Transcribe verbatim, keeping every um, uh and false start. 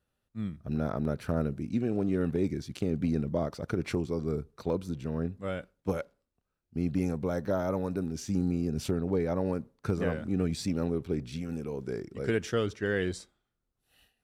Mm. I'm not. I'm not trying to be. Even when you're in Vegas, you can't be in the box. I could have chose other clubs to join. Right. But me being a black guy, I don't want them to see me in a certain way. I don't want because yeah. I'm. You know, you see me. I'm going to play G Unit all day. You like, could have chose Jerry's.